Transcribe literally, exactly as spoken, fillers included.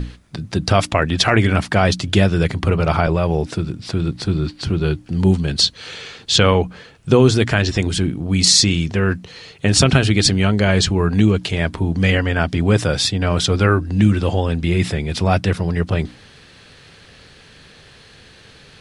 the, the tough part. It's hard to get enough guys together that can put them at a high level through the through the through the through the movements. So those are the kinds of things we, we see. There, and sometimes we get some young guys who are new at camp who may or may not be with us. You know, so they're new to the whole N B A thing. It's a lot different when you're playing